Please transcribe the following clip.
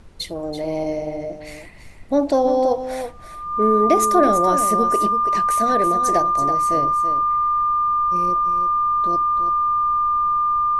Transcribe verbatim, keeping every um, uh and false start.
しょうね。本当、うん、レストランはすごくいたくさんある街だったんです。えーっと、